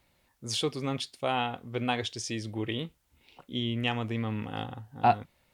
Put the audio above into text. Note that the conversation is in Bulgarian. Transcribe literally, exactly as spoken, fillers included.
защото знам, че това веднага ще се изгори и няма да имам... А, а...